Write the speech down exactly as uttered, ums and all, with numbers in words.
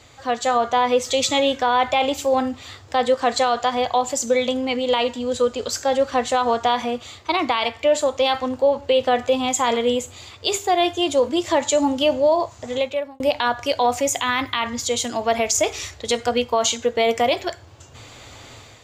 खर्चा होता है, स्टेशनरी का, टेलीफ़ोन का जो खर्चा होता है, ऑफिस बिल्डिंग में भी लाइट यूज़ होती है उसका जो खर्चा होता है है ना, डायरेक्टर्स होते हैं आप उनको पे करते हैं सैलरीज़। इस तरह के जो भी खर्चे होंगे वो रिलेटेड होंगे आपके ऑफिस एंड एडमिनिस्ट्रेशन ओवरहेड से। तो जब कभी कॉस्ट शीट प्रिपेयर करें तो